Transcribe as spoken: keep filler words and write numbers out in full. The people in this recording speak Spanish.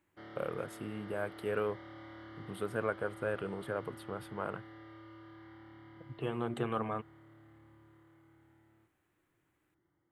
La verdad, sí, ya quiero incluso hacer la carta de renuncia la próxima semana. Entiendo, entiendo, hermano.